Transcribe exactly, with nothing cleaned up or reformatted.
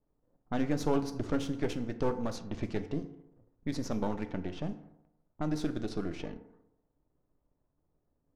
And you can solve this differential equation without much difficulty using some boundary condition, and this will be the solution.